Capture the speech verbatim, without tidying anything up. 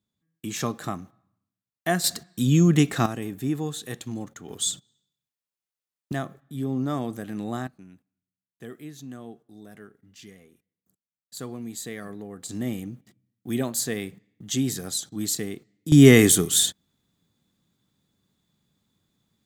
He shall come. Est iudicare vivos et mortuos. Now, you'll know that in Latin, there is no letter J. So when we say our Lord's name, we don't say Jesus, we say Iesus.